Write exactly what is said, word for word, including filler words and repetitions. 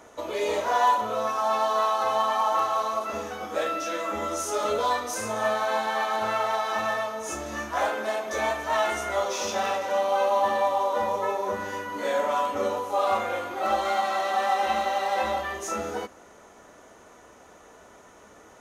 We have loved, then Jerusalem stands, and then death has no shadow. There are no foreign lands.